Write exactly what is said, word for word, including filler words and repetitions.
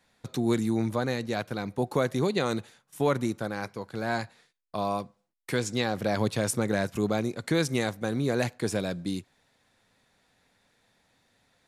van egyáltalán pokol? Ti hogyan fordítanátok le a köznyelvre, hogyha ezt meg lehet próbálni? A köznyelvben mi a legközelebbi